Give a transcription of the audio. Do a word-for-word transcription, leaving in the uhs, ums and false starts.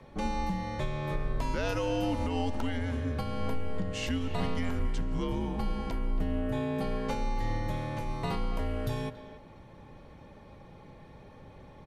that old north wind should begin to blow.